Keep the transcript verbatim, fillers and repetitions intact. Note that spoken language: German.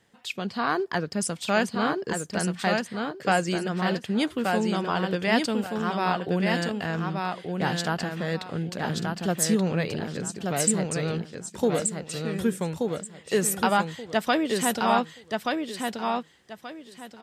spontan, also Test of Choice, spontan, ne? Also Test dann of halt Choice, ne? Quasi dann normale halt Turnierprüfung, normale Bewertung, aber ohne, ähm, aber ohne ja, Starterfeld ähm, und ja, Starterfeld Platzierung oder ähnliches. Platzierung oder ähnliches. Probe ist halt so eine Prüfung. Probe ist. Aber da freue ich mich total drauf. Da freue ich mich total drauf. Da freue ich mich total drauf.